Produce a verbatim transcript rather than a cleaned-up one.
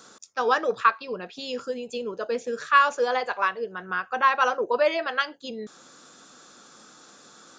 แต่ว่าหนูพักอยู่นะพี่คือจริงๆหนูจะไปซื้อข้าวซื้ออะไรจากร้านอื่นมันมาก็ได้ป่ะแล้วหนูก็ไม่ได้มานั่งกิน